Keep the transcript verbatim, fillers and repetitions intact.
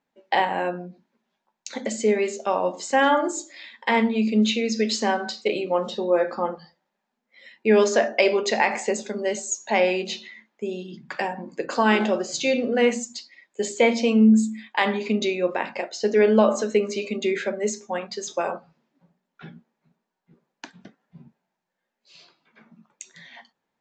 um, a series of sounds, and you can choose which sound that you want to work on. You're also able to access from this page the, um, the client or the student list, the settings, and you can do your backup. So there are lots of things you can do from this point as well.